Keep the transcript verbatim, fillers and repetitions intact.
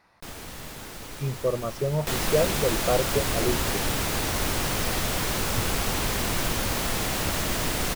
Información oficial del Parque Aluche